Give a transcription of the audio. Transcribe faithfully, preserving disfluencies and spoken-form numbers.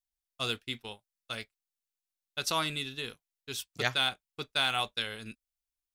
other people. Like, that's all you need to do. Just put yeah. that put that out there, and